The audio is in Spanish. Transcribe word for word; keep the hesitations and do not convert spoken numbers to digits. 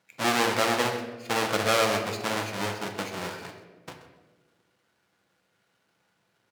Lilian Campbell fue la encargada de gestar el silencio del personaje.